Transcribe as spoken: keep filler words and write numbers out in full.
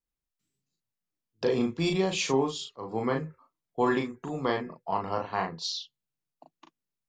The Imperia shows a woman holding two men on her hands.